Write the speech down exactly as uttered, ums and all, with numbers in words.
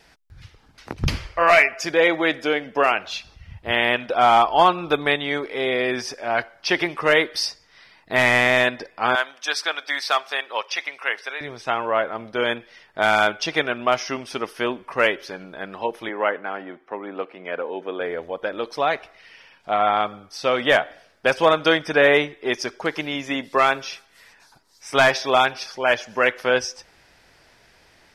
All right, today we're doing brunch. And uh, on the menu is uh, chicken crepes. And I'm just going to do something, or chicken crepes, that didn't even sound right. I'm doing uh, chicken and mushroom sort of filled crepes. And, and hopefully right now you're probably looking at an overlay of what that looks like. Um, so yeah, that's what I'm doing today. It's a quick and easy brunch slash lunch slash breakfast.